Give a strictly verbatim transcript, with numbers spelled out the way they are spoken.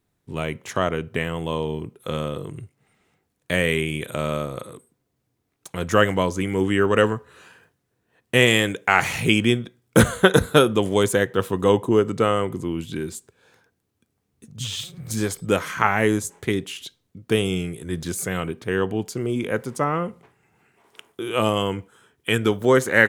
like try to download um, a uh, a Dragon Ball Z movie or whatever, and I hated the voice actor for Goku at the time because it was just just the highest pitched thing, and it just sounded terrible to me at the time. Um, and the voice actor